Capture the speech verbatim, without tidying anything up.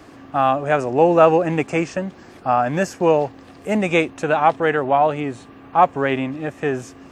Uh, it has a low level indication, uh, and this will indicate to the operator while he's operating if his